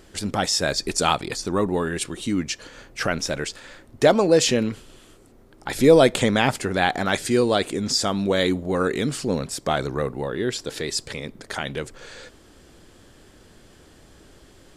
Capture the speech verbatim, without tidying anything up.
And Bice says, it's obvious. The Road Warriors were huge trendsetters. Demolition, I feel like, came after that, and I feel like in some way were influenced by the Road Warriors, the face paint, the kind of